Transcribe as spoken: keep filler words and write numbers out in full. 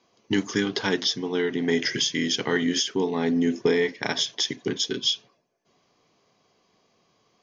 Nucleotide similarity matrices are used to align nucleic acid sequences.